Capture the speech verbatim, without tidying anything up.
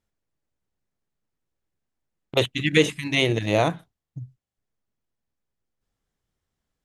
Taşıyıcı beş bin değildir ya.